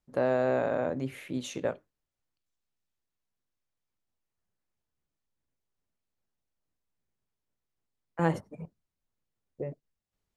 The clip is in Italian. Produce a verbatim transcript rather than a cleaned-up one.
difficile. Eh sì, sì.